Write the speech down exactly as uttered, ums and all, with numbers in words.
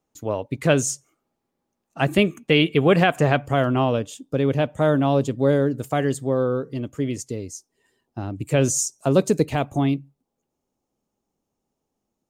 as well, because I think they it would have to have prior knowledge, but it would have prior knowledge of where the fighters were in the previous days. Uh, because I looked at the cap point.